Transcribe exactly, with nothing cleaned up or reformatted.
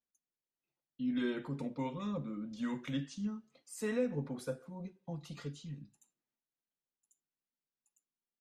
Il est contemporain de Dioclétien, célèbre pour sa fougue antichrétienne.